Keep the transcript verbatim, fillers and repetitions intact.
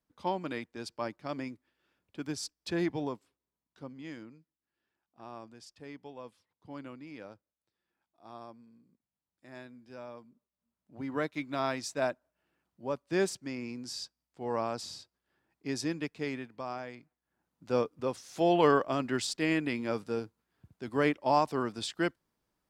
culminate this by coming to this table of commune, uh, this table of koinonia, um, and um, we recognize that what this means for us is indicated by the the fuller understanding of the the great author of the script